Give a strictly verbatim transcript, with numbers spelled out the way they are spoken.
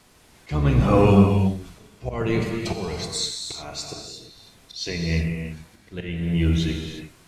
Coming home, a party of tourists passed us, singing, playing music,